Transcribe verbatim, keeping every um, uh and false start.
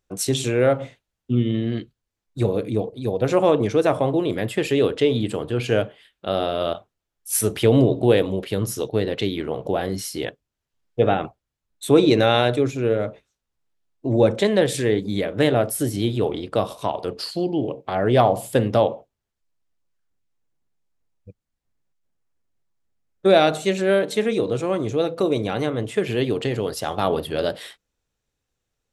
其实，嗯，有有有的时候，你说在皇宫里面确实有这一种，就是呃，子凭母贵，母凭子贵的这一种关系，对吧？所以呢，就是我真的是也为了自己有一个好的出路而要奋斗。对啊，其实其实有的时候你说的各位娘娘们确实有这种想法，我觉得。